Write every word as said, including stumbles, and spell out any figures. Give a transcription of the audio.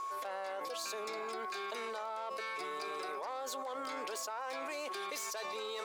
feather soon. And Abed he was wondrous angry. He said, "Ye